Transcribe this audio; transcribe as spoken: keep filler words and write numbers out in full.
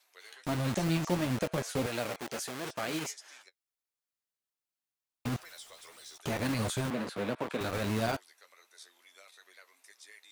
Manuel también comenta pues sobre la reputación del país, que haga negocios en Venezuela, porque la realidad